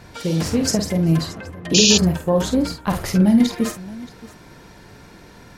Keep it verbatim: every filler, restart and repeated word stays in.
Θέσεις ασθενής. Λίγες νεφώσεις, αυξημένες πίθες.